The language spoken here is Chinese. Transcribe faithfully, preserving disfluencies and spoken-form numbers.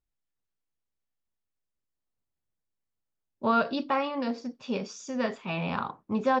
我一般用的是铁丝的材料，你知道